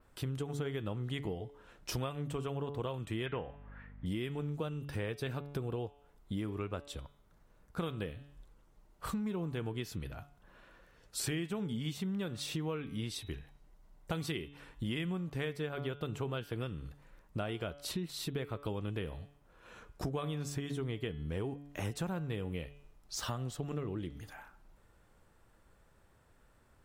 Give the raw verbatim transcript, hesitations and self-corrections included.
김종서에게 넘기고 중앙조정으로 돌아온 뒤에도 예문관 대제학 등으로 예우를 받죠. 그런데 흥미로운 대목이 있습니다. 세종 이십 년 시월 이십일, 당시 예문 대제학이었던 조말생은 나이가 칠십에 가까웠는데요, 국왕인 세종에게 매우 애절한 내용의 상소문을 올립니다.